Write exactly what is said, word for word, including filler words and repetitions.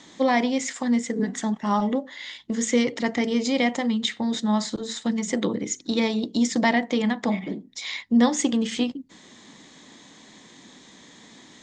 Pularia esse fornecedor de São Paulo e você trataria diretamente com os nossos fornecedores. E aí isso barateia na ponta. Não significa